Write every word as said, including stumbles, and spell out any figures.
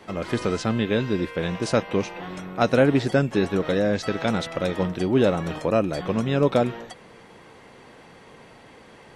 a las fiestas de San Miguel de diferentes actos, atraer visitantes de localidades cercanas para que contribuyan a mejorar la economía local